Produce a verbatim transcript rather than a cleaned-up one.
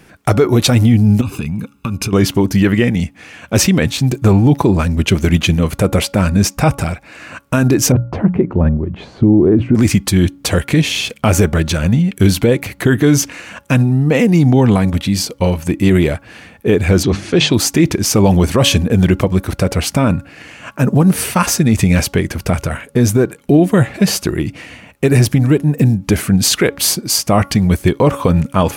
about which I knew nothing until I spoke to Yevgeny. As he mentioned, the local language of the region of Tatarstan is Tatar, and it's a Turkic language, so it's related to Turkish, Azerbaijani, Uzbek, Kyrgyz, and many more languages of the area. It has official status along with Russian in the Republic of Tatarstan. And one fascinating aspect of Tatar is that over history, it has been written in different scripts, starting with the Orkhon alphabet